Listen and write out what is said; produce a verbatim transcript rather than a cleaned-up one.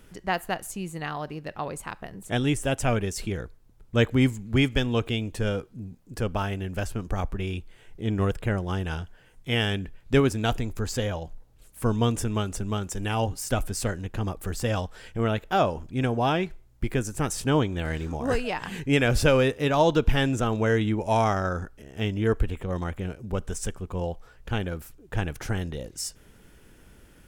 That's that seasonality that always happens. At least that's how it is here. Like we've we've been looking to to buy an investment property in North Carolina, and there was nothing for sale for months and months and months, and now stuff is starting to come up for sale, and we're like, oh, you know why? Because it's not snowing there anymore. Well, yeah. You know, so it, it all depends on where you are in your particular market, what the cyclical kind of kind of trend is.